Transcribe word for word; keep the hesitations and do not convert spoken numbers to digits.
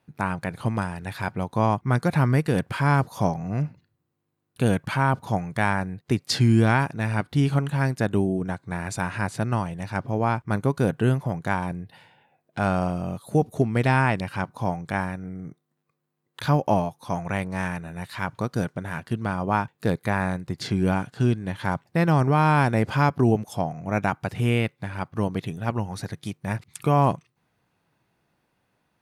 ตามกันเข้ามานะครับแล้วก็มันก็ทำให้เกิดภาพของเกิดภาพของการติดเชื้อนะครับที่ค่อนข้างจะดูหนักหนาสาหัสซะหน่อยนะครับเพราะว่ามันก็เกิดเรื่องของการควบคุมไม่ได้นะครับของการเข้าออกของแรงงานนะครับก็เกิดปัญหาขึ้นมาว่าเกิดการติดเชื้อขึ้นนะครับแน่นอนว่าในภาพรวมของระดับประเทศนะครับรวมไปถึงภาพรวมของเศรษฐกิจนะก็